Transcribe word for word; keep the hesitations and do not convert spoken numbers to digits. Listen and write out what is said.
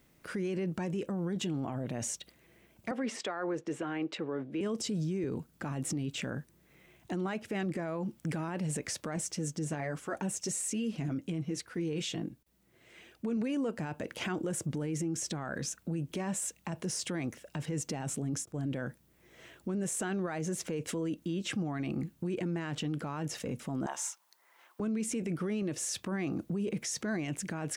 created by the original artist. Every star was designed to reveal to you God's nature. And like Van Gogh, God has expressed his desire for us to see him in his creation. When we look up at countless blazing stars, we guess at the strength of his dazzling splendor. When the sun rises faithfully each morning, we imagine God's faithfulness. When we see the green of spring, we experience God's